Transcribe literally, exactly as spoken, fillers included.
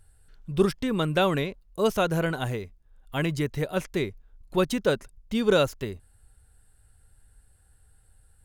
दृष्टी मंदावणे असाधारण आहे आणि जेथे असते, क्वचितच तीव्र असते.